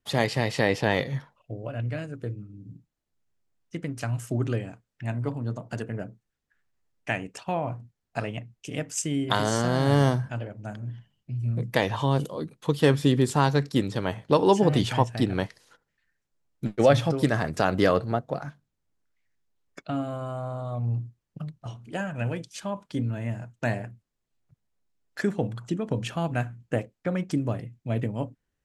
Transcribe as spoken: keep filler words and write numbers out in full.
ใช่ใช่ใช่ใช่โหอันนั้นก็น่าจะเป็นที่เป็นจังก์ฟู้ดเลยอ่ะงั้นก็คงจะต้องอาจจะเป็นแบบไก่ทอดอะไรเงี้ย เค เอฟ ซี อ่พิซซ่าาอะไรแบบนั้นอือฮึไก่ทอดโอ้ยพวก เค เอฟ ซี พิซซ่าก็กินใช่ไหมแล้วแล้วปใช่กติชใช่ใช่ครับ อบกินไหมหรือว่าชอบส่วนตัวกินอาหารจานเดียวมากกว่าเอ่อมันตอบยากนะว่าชอบกินไหมอ่ะแต่คือผมคิดว่าผมชอบนะแต่ก็ไม่กินบ่อยหมายถึงว่า